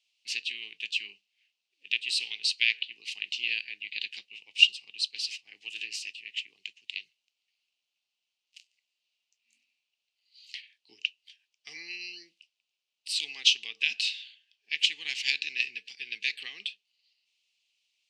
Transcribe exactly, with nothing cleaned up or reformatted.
that you that you that you saw on the spec you will find here, and you get a couple of options how to specify what it is that you actually want to put in. Good. Um, so much about that. Actually, what I've had in the in the in the background